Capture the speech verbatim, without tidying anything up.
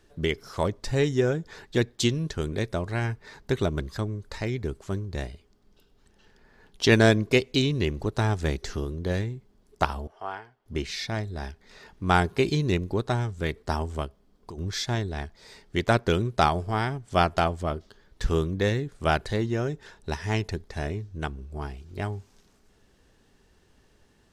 biệt khỏi thế giới do chính Thượng Đế tạo ra, tức là mình không thấy được vấn đề. Cho nên cái ý niệm của ta về Thượng Đế tạo hóa bị sai lạc, mà cái ý niệm của ta về tạo vật cũng sai lạc, vì ta tưởng tạo hóa và tạo vật, Thượng Đế và thế giới là hai thực thể nằm ngoài nhau.